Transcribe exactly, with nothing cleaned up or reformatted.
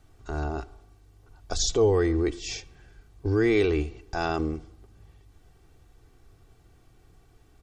uh, a story which really um,